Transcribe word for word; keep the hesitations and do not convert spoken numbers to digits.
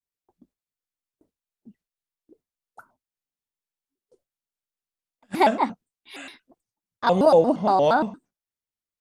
Ông ủng hộ